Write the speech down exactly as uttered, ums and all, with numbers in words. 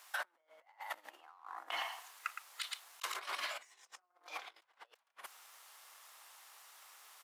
and beyond.